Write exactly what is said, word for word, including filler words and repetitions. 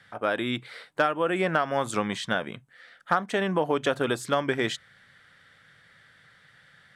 رهبری درباره نماز رو میشنویم. همچنین با حجت الاسلام بهشت